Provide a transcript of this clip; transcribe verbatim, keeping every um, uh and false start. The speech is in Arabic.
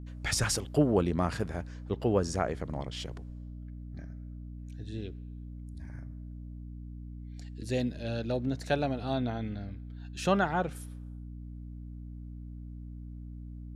بإحساس القوة اللي ماخذها، القوة الزائفة من وراء الشابو. عجيب. زين، لو بنتكلم الآن عن شلون أعرف